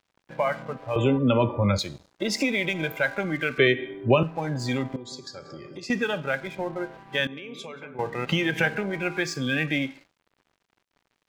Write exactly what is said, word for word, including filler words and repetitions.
Part पर thousand नमक होना चाहिए। इसकी रीडिंग रिफ्रैक्टोमीटर पे one point zero two six आती है। इसी तरह ब्रैकिश वाटर या नीम सॉल्टेड वाटर की रिफ्रैक्टोमीटर पे सैलिनिटी